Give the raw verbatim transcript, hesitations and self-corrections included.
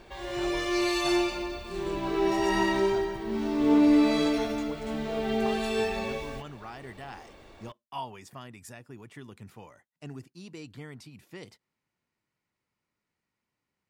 You'll always find exactly what you're looking for. And with eBay Guaranteed Fit,